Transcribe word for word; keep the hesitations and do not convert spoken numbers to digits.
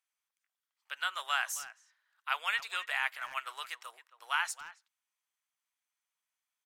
But nonetheless, I wanted to go back and I wanted to look at the, the last